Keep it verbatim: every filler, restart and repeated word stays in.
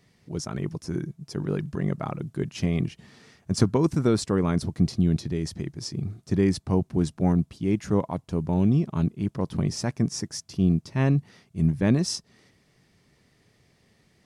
was unable to to really bring about a good change. And so both of those storylines will continue in today's papacy. Today's pope was born Pietro Ottoboni on April twenty-second, sixteen ten in Venice.